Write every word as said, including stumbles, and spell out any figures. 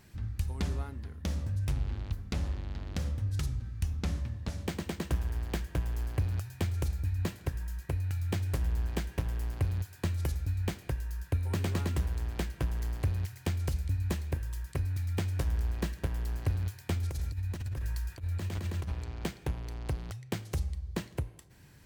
Ollivander.